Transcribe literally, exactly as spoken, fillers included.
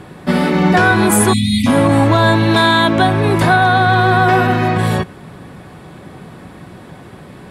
当所有万马奔腾。